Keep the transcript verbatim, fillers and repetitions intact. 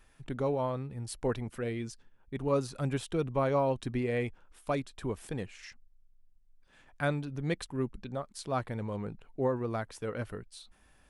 To go on, in sporting phrase, it was understood by all to be a fight to a finish. And the mixed group did not slacken a moment or relax their efforts.